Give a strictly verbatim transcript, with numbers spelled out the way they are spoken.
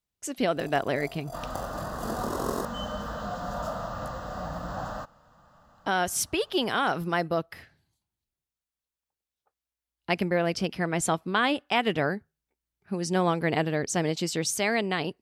appeal, they're that Larry King. Uh, speaking of my book, I Can Barely Take Care of Myself, my editor, who is no longer an editor at Simon and Schuster, Sarah Knight,